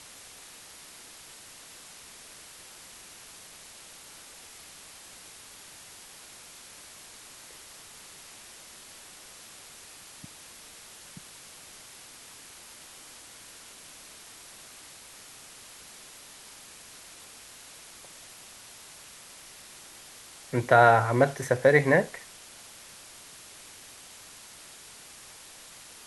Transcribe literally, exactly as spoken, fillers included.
انت عملت سفاري هناك؟